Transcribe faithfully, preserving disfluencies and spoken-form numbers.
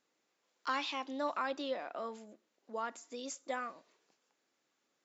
I have no idea of what this done.